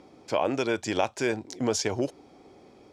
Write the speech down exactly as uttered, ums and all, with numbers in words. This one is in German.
für andere die Latte immer sehr hoch